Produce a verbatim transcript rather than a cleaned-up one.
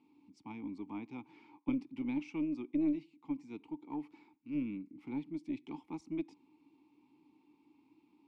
zwei und so weiter. Und du merkst schon, so innerlich kommt dieser Druck auf, hm, vielleicht müsste ich doch was mit